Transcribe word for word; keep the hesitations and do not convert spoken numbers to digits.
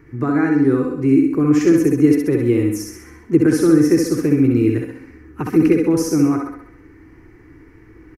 bagaglio di conoscenze e di esperienze di persone di sesso femminile affinché possano